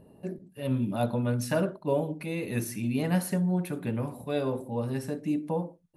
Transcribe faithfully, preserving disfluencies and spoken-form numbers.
em, a comenzar con que eh, si bien hace mucho que no juego juegos de ese tipo,